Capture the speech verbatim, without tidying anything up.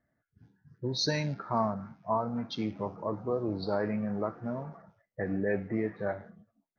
Husain Khan, army chief of Akbar residing in Lucknow, had led the attack.